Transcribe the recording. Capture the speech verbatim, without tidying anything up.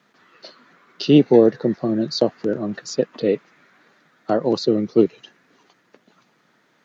Keyboard component software on cassette tape are also included.